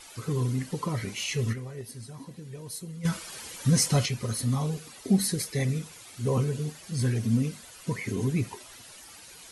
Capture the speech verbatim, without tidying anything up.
Похиловний покаже, що вживаються заходи для усунення нестачі персоналу у системі догляду за людьми похилого віку.